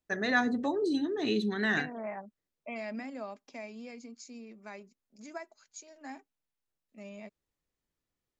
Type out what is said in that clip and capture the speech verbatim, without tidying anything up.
É melhor de bondinho mesmo, né? É, é melhor, porque aí a gente vai, a gente vai curtir, né? É,